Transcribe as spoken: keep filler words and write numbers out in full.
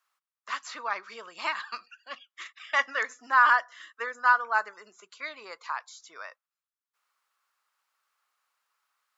that's who I really am. And there's not there's not a lot of insecurity attached to it.